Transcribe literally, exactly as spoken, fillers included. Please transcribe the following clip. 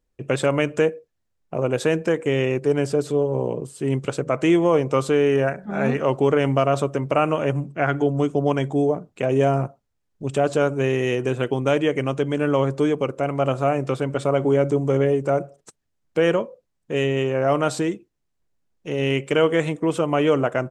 especialmente adolescentes que tienen sexo sin preservativo, y entonces a- ahí Ujú. ocurre embarazo temprano. Es, es algo muy común en Cuba que haya muchachas de, de secundaria que no terminen los estudios por estar embarazadas, entonces empezar a cuidar de un bebé y tal. Pero eh, aún así, eh, creo que es incluso mayor la cantidad